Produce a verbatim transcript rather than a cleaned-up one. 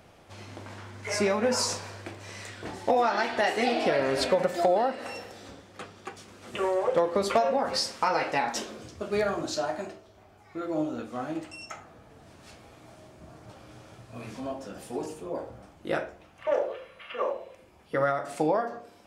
See, Otis? Oh, I like that indicator. Let's go to four. Door. Door close spot works. I like that. But we are on the second. We're going to the ground. Oh, you're going up to the fourth floor? Yep. Fourth floor. Here we are at four.